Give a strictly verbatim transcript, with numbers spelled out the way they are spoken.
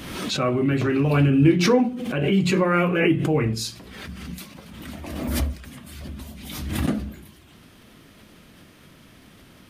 So we're measuring line and neutral at each of our outlet points.